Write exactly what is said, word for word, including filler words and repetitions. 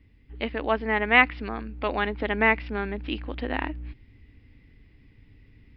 if it wasn't at a maximum, but when it's at a maximum, it's equal to that.